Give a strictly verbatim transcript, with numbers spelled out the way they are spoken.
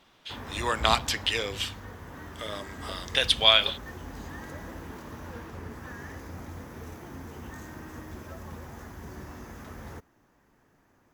You are not to give. Um, um, That's wild.